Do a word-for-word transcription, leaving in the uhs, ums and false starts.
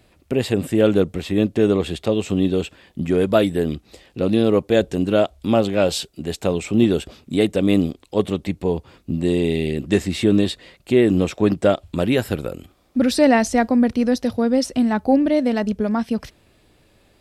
presencial del presidente de los Estados Unidos, Joe Biden. La Unión Europea tendrá más gas de Estados Unidos y hay también otro tipo de decisiones que nos cuenta María Cerdán. Bruselas se ha convertido este jueves en la cumbre de la diplomacia occidental.